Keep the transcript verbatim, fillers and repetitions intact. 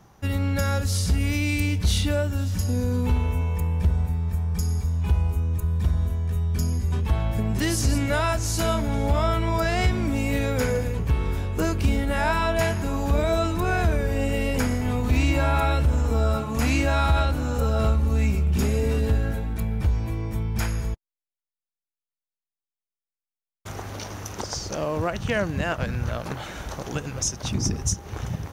To see each other through, and this is not some one-way mirror looking out at the world we're in. We are the love, we are the love we give. So right here I'm now in um, Lynn, Massachusetts.